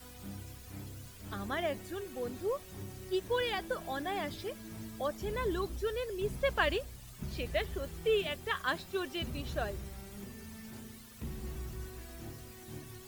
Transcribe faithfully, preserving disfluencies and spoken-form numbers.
আমার একজন বন্ধু কি করে এত অনায়াসে অচেনা লোকজনের মিশতে পারে সেটা সত্যিই একটা আশ্চর্যের বিষয়।